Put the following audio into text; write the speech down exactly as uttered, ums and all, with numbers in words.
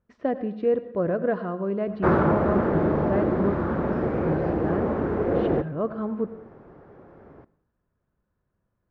सातीचेर परग्रहावयल्या जिवाक जायत म्हूण शेळो घाम फुट्टा.